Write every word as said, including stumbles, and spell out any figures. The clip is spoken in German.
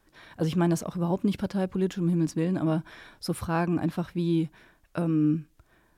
Also ich meine das auch überhaupt nicht parteipolitisch, um Himmels Willen, aber so Fragen einfach wie, ähm,